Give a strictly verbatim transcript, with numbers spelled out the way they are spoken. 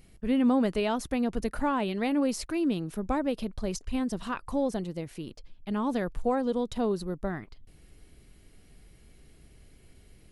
But in a moment they all sprang up with a cry and ran away screaming, for Barbaik had placed pans of hot coals under their feet, and all their poor little toes were burnt.